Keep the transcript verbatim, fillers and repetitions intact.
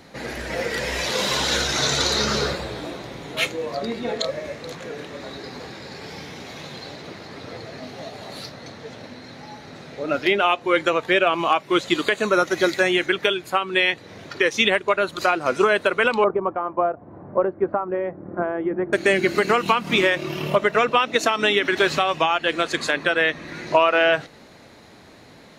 और नाज़रीन आपको एक दफ़ा फिर हम आपको इसकी लोकेशन बताते चलते हैं। ये बिल्कुल सामने तहसील हेडक्वार्टर अस्पताल हजरो है, तरबेला मोड़ के मकाम पर। और इसके सामने ये देख सकते हैं कि पेट्रोल पंप भी है, और पेट्रोल पंप के सामने ये बिल्कुल इस्लामाबाद डायग्नोस्टिक सेंटर है। और